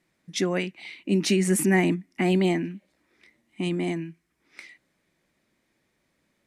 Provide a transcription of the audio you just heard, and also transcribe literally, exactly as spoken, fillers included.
joy. In Jesus' name, amen. Amen.